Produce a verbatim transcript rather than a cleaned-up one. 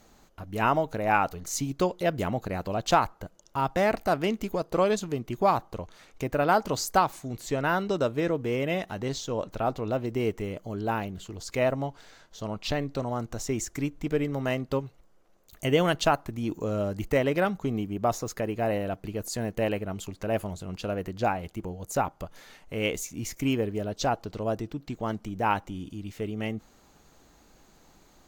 Abbiamo creato il sito e abbiamo creato la chat, aperta ventiquattro ore su ventiquattro, che tra l'altro sta funzionando davvero bene. Adesso tra l'altro la vedete online sullo schermo, sono centonovantasei iscritti per il momento, ed è una chat di, uh, di Telegram, quindi vi basta scaricare l'applicazione Telegram sul telefono se non ce l'avete già, è tipo WhatsApp, e iscrivervi alla chat, trovate tutti quanti i dati, i riferimenti